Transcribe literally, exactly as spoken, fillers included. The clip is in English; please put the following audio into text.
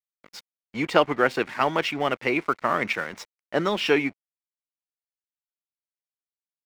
You tell Progressive how much you want to pay for car insurance, and they'll show you